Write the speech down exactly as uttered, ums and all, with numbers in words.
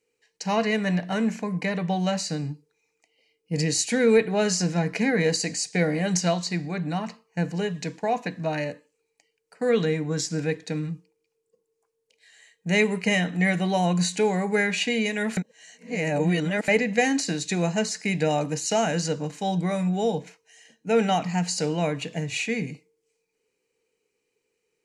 taught him an unforgettable lesson. It is true it was a vicarious experience, else he would not have lived to profit by it. Curly was the victim. They were camped near the log store where she and her family made advances to a husky dog the size of a full-grown wolf, though not half so large as she.